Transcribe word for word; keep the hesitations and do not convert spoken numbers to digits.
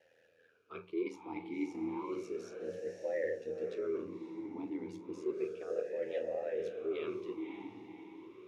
A case-by-case analysis is required to determine whether a specific California law is preempted.